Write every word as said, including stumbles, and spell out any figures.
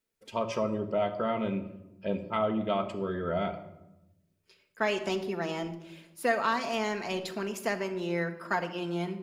touch on your background and, and how you got to where you're at. Great. Thank you, Rand. So I am a twenty-seven year credit union